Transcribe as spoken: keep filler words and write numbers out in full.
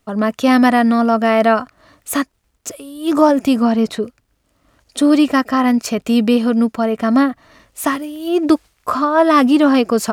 घरमा क्यामेरा नलगाएर साँच्चै गल्ती गरेछु। चोरीका कारण क्षति बेहोर्नु परेकामा साह्रै दुःख लागिरहेको छ।